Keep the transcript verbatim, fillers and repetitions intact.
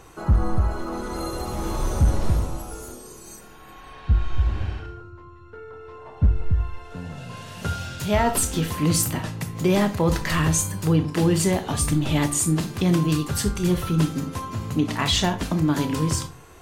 Herzgeflüster, der Podcast, wo Impulse aus dem Herzen ihren Weg zu dir finden. Mit Ascha und Marie-Louise.